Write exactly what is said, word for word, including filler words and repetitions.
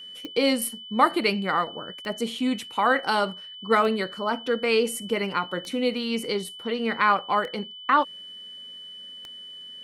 is marketing your artwork. That's a huge part of growing your collector base, getting opportunities, is putting your out art in out